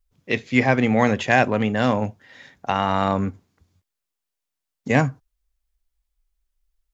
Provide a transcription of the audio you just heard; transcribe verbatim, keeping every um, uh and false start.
if you have any more in the chat, let me know. Um, yeah.